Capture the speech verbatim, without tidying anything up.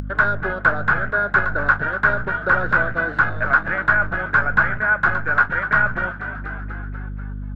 Treme a bunda, ela treme a bunda, ela treme a bunda, ela joga. Ela treme a bunda, ela treme a bunda, ela treme a bunda.